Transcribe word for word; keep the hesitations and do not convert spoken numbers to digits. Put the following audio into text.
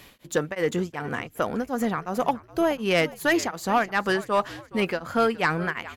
准备的就是羊奶粉。我那时候才想到说，哦，对耶，所以小时候人家不是说那个喝羊奶